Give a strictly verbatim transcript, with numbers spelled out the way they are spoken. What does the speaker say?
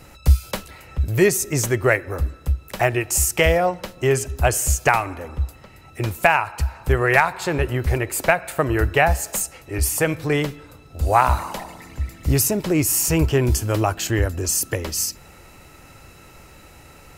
This is the Great Room, and its scale is astounding. In fact, the reaction that you can expect from your guests is simply, wow. You simply sink into the luxury of this space.